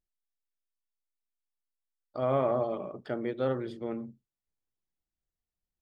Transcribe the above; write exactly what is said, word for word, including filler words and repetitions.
اه اه كان بيدرب لشبونة.